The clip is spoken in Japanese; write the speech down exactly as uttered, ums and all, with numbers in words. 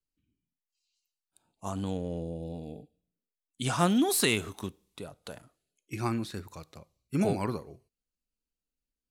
あのー、違反の制服ってあったやん。違反の制服あった。今もあるだろ。